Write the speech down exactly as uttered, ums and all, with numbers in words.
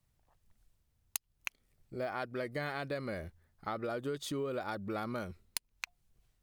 Le agble gã aɖe me, abladzotiwo le agblea me.